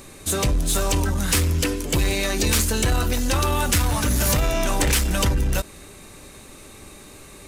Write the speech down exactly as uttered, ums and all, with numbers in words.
So, so, way I used to love you, no, no, no, no, no, no.